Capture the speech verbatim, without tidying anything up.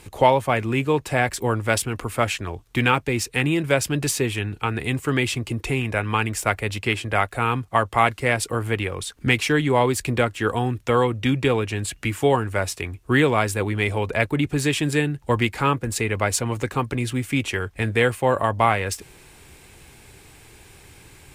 qualified legal, tax, or investment professional. Do not base any investment decision on the information contained on mining stock education dot com, our podcasts, or videos. Make sure you always conduct your own thorough due diligence before investing. Realize that we may hold equity positions in or be compensated by some of the companies we feature and therefore are biased.